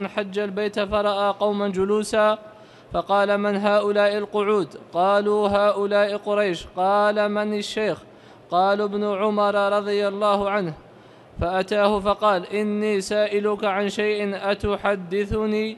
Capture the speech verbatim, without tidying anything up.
حج البيت فرأى قوما جلوسا فقال: من هؤلاء القعود؟ قالوا: هؤلاء قريش. قال: من الشيخ؟ قالوا: ابن عمر رضي الله عنه. فأتاه فقال: إني سائلك عن شيء أتحدثني